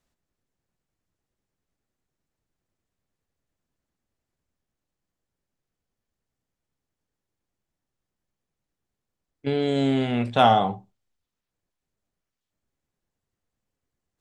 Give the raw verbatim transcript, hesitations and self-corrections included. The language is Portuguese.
Hum, tá.